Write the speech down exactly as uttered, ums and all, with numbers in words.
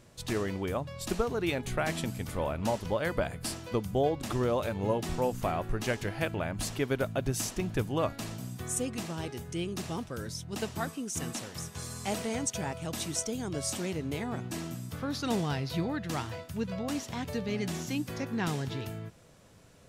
steering wheel, stability and traction control, and multiple airbags. The bold grille and low-profile projector headlamps give it a distinctive look. Say goodbye to dinged bumpers with the parking sensors. Advance Track helps you stay on the straight and narrow. Personalize your drive with voice-activated sync technology.